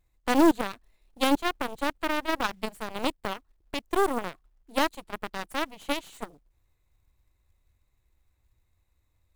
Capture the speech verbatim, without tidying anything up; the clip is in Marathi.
तनुजा यांच्या पंच्याहत्तराव्या वाढदिवसानिमित्त पितृऋण या चित्रपटाचा विशेष शो.